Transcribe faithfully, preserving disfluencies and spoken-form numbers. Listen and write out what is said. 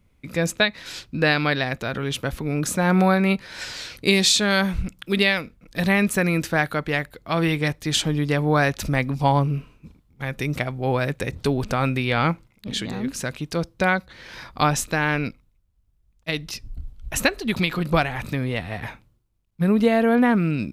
kezdtek, de majd lehet arról is be fogunk számolni. És uh, ugye rendszerint felkapják a véget is, hogy ugye volt, meg van, hát inkább volt egy Tóth Andia, és igen. Ugye ők szakítottak. Aztán egy, ezt nem tudjuk még, hogy barátnője-e. Mert ugye erről nem